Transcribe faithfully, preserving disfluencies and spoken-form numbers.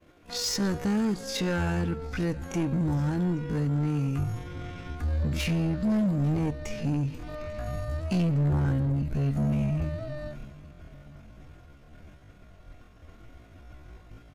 सदाचार प्रतिमान बने, जीवन निधि ईमान बने।